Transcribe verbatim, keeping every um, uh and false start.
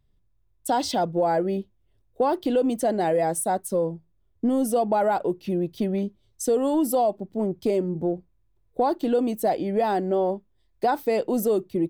Tasha Buhari kwụọ kilomita narị asatọ n'ụzọ gbara okirikiri soro ụzọ ọpụpụ nke mbụ, kwụọ kilomita iri anọ gafee ụzọ okirikiri